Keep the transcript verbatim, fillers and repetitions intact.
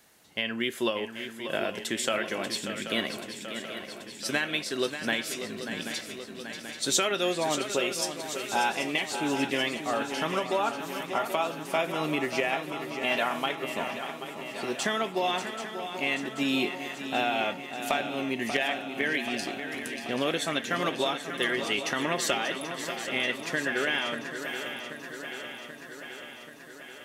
and reflow uh, the two solder joints from the beginning. So that makes it look nice and neat. So solder those all into place, uh, and next we will be doing our terminal block, our five millimeter jack, and our microphone. So the terminal block and the uh, five millimeter jack, very easy. You'll notice on the terminal block that there is a terminal side, and if you turn it around,